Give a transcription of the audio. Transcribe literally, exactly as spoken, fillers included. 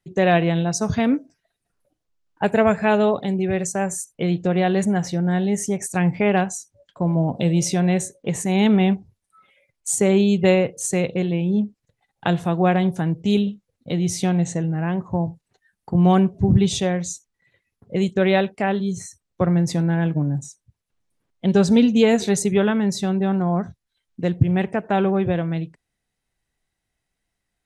literaria en la SOGEM. Ha trabajado en diversas editoriales nacionales y extranjeras, como Ediciones S M, C I D C L I, Alfaguara Infantil, Ediciones El Naranjo, Kumon Publishers, Editorial Cáliz, por mencionar algunas. En dos mil diez recibió la mención de honor del primer catálogo iberoamericano